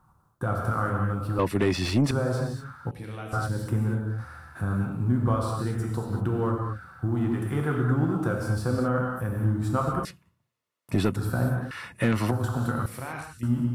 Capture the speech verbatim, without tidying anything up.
David en Arjan, dankjewel voor deze zienswijze op je relaties met kinderen. Um, nu Bas, dringt het tot me door hoe je dit eerder bedoelde tijdens een seminar en nu snap ik het. Dus dat is fijn. En vervolgens komt er een vraag die